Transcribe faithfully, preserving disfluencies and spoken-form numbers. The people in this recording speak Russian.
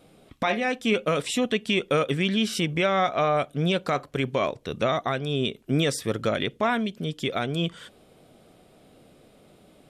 Поляки э, все-таки э, вели себя э, не как прибалты, да, они не свергали памятники, они